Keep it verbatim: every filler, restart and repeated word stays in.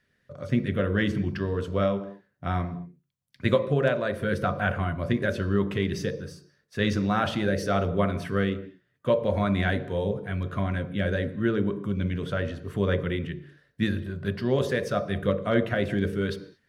I think they've got a reasonable draw as well. Um, they got Port Adelaide first up at home. I think that's a real key to set this season. Last year they started one and three, got behind the eight ball, and were kind of, you know, they really were good in the middle stages before they got injured. The, the, the draw sets up, they've got OK through the first